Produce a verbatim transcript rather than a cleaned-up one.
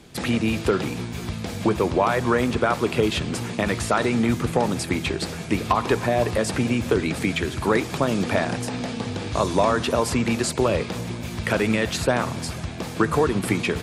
P D thirty. With a wide range of applications and exciting new performance features, the Octopad S P D thirty features great playing pads, a large L C D display, cutting-edge sounds, recording features,